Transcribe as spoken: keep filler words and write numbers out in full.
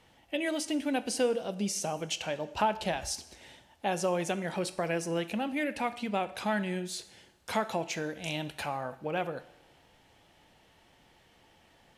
and you're listening to an episode of the Salvage Title Podcast. As always, I'm your host, Brett Eslake, and I'm here to talk to you about car news, car culture, and car whatever.